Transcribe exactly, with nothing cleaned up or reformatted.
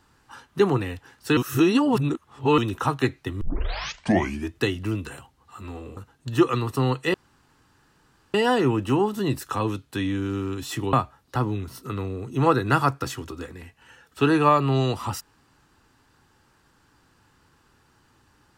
でもね、それ不要にかけて絶対いるんだよ。あの、じょあのその エーアイ を上手に使うという仕事は多分あの今までなかった仕事だよね。それがあの発